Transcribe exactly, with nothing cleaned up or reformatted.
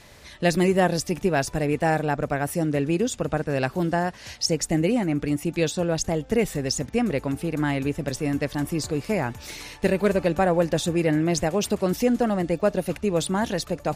Las medidas restrictivas para evitar la propagación del virus por parte de la Junta se extenderían en principio solo hasta el trece de septiembre, confirma el vicepresidente Francisco Igea. Te recuerdo que el paro ha vuelto a subir en el mes de agosto con ciento noventa y cuatro efectivos más respecto a